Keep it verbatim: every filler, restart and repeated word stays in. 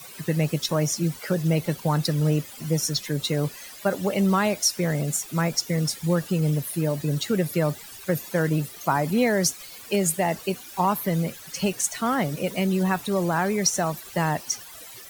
you could make a choice. You could make a quantum leap. This is true too. But in my experience, my experience working in the field, the intuitive field for thirty-five years, is that it often takes time. It, and you have to allow yourself that